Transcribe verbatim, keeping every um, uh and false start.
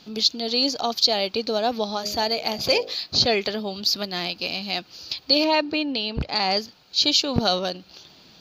Missionaries of charity द्वारा बहुत सारे ऐसे शेल्टर होम्स बनाए गए हैं। They have been named as शिशु भवन।